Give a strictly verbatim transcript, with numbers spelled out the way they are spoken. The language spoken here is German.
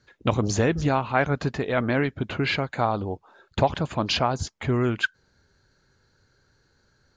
Noch im selben Jahr heiratete er Mary Patricia Carlo, Tochter von Charles Cyril